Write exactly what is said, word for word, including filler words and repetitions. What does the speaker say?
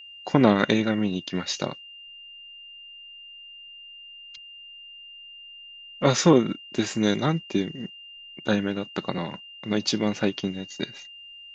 コナン映画見に行きました。あ、そうですね。なんていう題名だったかな。あの、一番最近のやつです。